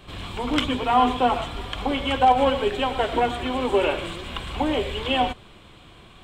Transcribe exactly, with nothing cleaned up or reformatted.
Мы вышли, потому что мы недовольны тем, как прошли выборы. Мы имеем...